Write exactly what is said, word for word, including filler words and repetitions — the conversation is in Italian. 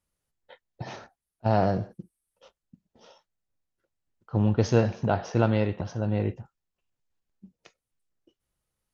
Eh, comunque se, dai, se la merita, se la merita.